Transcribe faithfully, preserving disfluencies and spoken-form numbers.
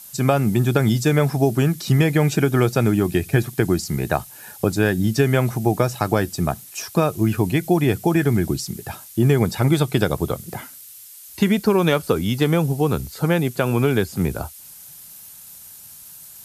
하지만 민주당 이재명 후보 부인 김혜경 씨를 둘러싼 의혹이 계속되고 있습니다. 어제 이재명 후보가 사과했지만 추가 의혹이 꼬리에 꼬리를 물고 있습니다. 이 내용은 장규석 기자가 보도합니다. 티비 토론에 앞서 이재명 후보는 서면 입장문을 냈습니다.